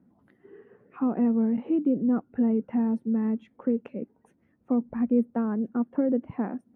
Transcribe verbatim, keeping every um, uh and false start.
However, he did not play Test match cricket for Pakistan after the Test.